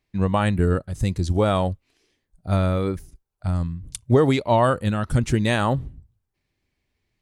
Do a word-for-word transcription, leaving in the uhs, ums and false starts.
reminder, I think, as well, of um, where we are in our country now.